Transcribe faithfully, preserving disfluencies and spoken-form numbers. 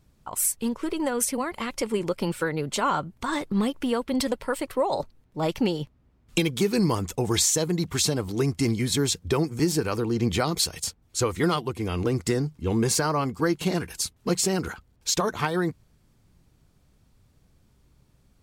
including those who aren't actively looking for a new job, but might be open to the perfect role, like me. In a given month, over seventy percent of LinkedIn users don't visit other leading job sites. So if you're not looking on LinkedIn, you'll miss out on great candidates, like Sandra. Start hiring...